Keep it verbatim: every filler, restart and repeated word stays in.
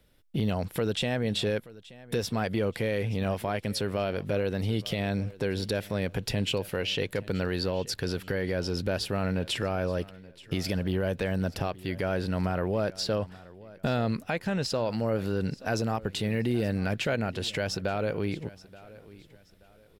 you know, for the championship, this might be okay. You know, if I can survive it better than he can, there's definitely a potential for a shakeup in the results, because if Greg has his best run and it's dry, like, he's going to be right there in the top few guys no matter what. So um, I kind of saw it more of an, as an opportunity, and I tried not to stress about it. We